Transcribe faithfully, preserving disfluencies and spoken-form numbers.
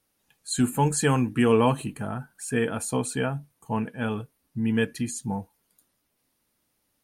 Su función biológica se asocia con el mimetismo.